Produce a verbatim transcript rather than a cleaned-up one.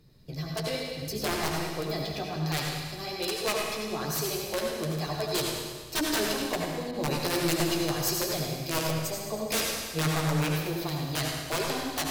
言行不端，唔知點解本人出咗問題，定係美國駐華使領館管教不嚴？針對中共官媒對駐華使館人員嘅人身攻擊，美國國務院副發言人海丹特